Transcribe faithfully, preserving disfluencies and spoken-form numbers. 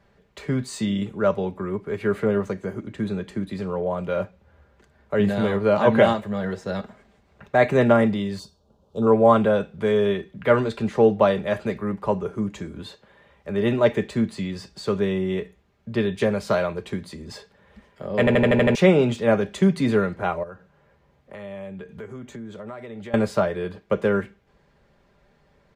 Tutsi rebel group. If you're familiar with like the Hutus and the Tutsis in Rwanda, are you no, familiar with that? I'm okay. not familiar with that. Back in the nineties, in Rwanda, the government was controlled by an ethnic group called the Hutus, and they didn't like the Tutsis, so they did a genocide on the Tutsis. Oh. And then it changed, and now the Tutsis are in power, and the Hutus are not getting genocided, but they're